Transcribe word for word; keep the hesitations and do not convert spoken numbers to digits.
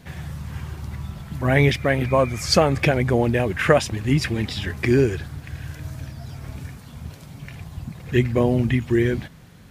Brangish, brangish, ball. The sun's kind of going down, but trust me, these winches are good. Big bone, deep ribbed.